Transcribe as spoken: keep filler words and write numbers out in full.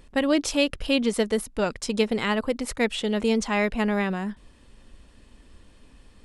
but it would take pages of this book to give an adequate description of the entire panorama.